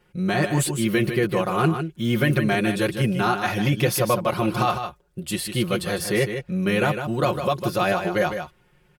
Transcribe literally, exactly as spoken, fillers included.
میں اس ایونٹ کے دوران ایونٹ مینیجر کی نااہلی کے سبب برہم تھا، جس کی وجہ سے میرا پورا وقت ضائع ہو گیا۔